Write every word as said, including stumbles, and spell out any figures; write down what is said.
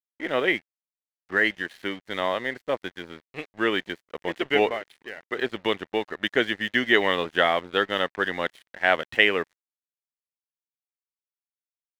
you know, they grade your suits and all. I mean, the stuff that just is really just a bunch it's of a bull. Much, yeah. But it's a bunch of bull crap. Because if you do get one of those jobs, they're gonna pretty much have a tailor